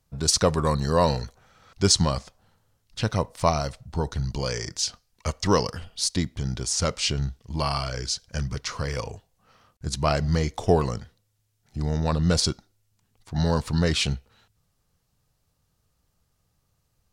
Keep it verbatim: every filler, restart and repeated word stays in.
discovered on your own. This month, check out Five Broken Blades, a thriller steeped in deception, lies, and betrayal. It's by May Corlin. You won't want to miss it. For more information,